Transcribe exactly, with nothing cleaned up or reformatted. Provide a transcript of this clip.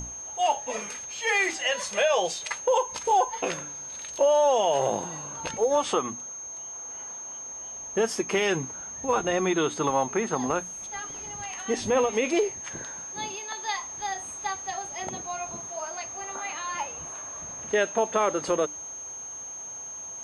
Oh, jeez, it smells. Oh, awesome. That's the can. What, the amido is still in one piece, I'm like. You smell it, Mickey? No, you know that the stuff that was in the bottle before, like went in my eyes. Yeah, it popped out, it sort of